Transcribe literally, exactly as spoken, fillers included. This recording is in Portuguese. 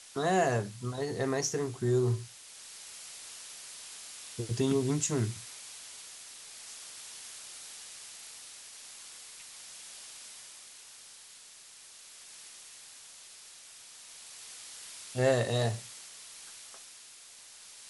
É, mais- é mais tranquilo. Eu tenho vinte e um. É, é.